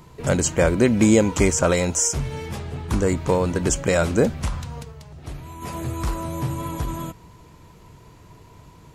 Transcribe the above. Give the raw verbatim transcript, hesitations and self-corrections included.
Display ஆகுது. DMK's alliance இந்த இப்போ வந்து டிஸ்பிளே ஆகுது.